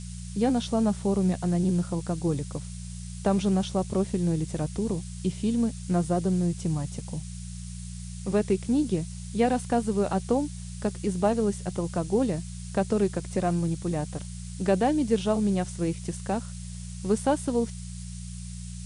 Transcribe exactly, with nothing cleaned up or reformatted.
Я нашла на форуме анонимных алкоголиков. Там же нашла профильную литературу и фильмы на заданную тематику. В этой книге я рассказываю о том, как избавилась от алкоголя, который, как тиран-манипулятор, годами держал меня в своих тисках, высасывал